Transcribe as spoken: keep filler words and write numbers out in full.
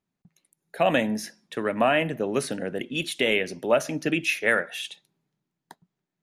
Cummings to remind the listener that each day is a blessing to be cherished.